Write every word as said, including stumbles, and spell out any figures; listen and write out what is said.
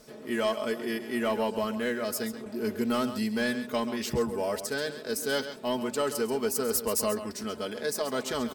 իրավաբաններ, ասենք գնան դիմեն կամ ինչ-որ վարձեն, այստեղ անվճար ձևով էսը սպասարկություն է տալի։ Այս առաջի